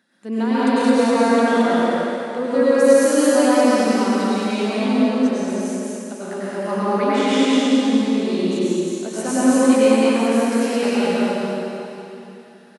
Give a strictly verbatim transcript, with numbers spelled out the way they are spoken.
The night was dark, though there was still light enough to make known the presence of a congregation of communities assembled in the house of Jacob.